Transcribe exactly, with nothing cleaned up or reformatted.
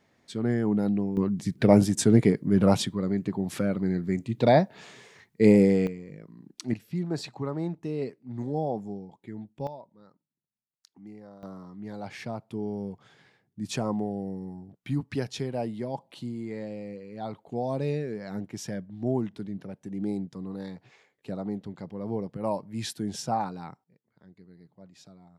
Un anno di transizione che vedrà sicuramente conferme nel ventitré. E il film sicuramente nuovo che un po' mi ha, mi ha lasciato, diciamo, più piacere agli occhi e, e al cuore, anche se è molto di intrattenimento, non è chiaramente un capolavoro, però visto in sala, anche perché qua di sala